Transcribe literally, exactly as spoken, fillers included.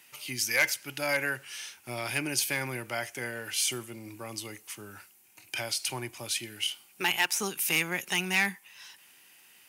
He's the expediter. Uh, him and his family are back there serving Brunswick for the past twenty plus years. My absolute favorite thing there,